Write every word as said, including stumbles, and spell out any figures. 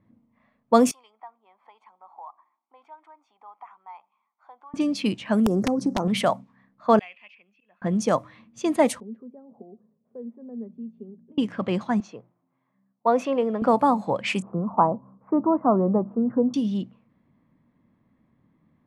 王心凌当年非常的火，每张专辑都大卖，很多金曲常年高居榜首。后来她沉寂了很久，现在重出江湖，粉丝们的激情立刻被唤醒。王心凌能够爆火是情怀，是多少人的青春记忆。